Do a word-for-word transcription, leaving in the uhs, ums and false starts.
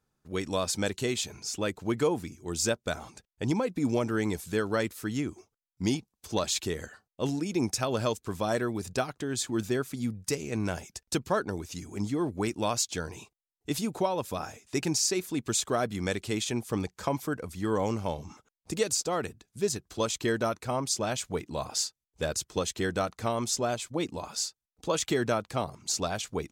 weight loss medications like Wegovy or Zepbound, and you might be wondering if they're right for you. Meet PlushCare, a leading telehealth provider with doctors who are there for you day and night to partner with you in your weight loss journey. If you qualify, they can safely prescribe you medication from the comfort of your own home. To get started, visit plushcare.com slash weight loss. That's plushcare.com slash weight loss. plushcare.com slash weight